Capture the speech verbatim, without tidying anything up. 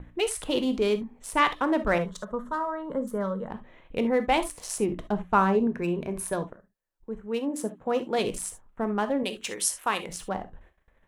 Miss Katydid sat on the branch of a flowering azalea in her best suit of fine green and silver, with wings of point lace from Mother Nature's finest web.